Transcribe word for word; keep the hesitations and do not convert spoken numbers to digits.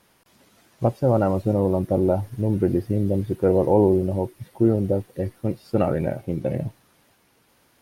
Lapsevanema sõnul on talle numbrilise hindamise kõrval oluline hoopis kujundav ehk sõnaline hindamine.